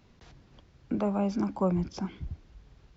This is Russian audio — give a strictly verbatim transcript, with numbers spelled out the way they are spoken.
давай знакомиться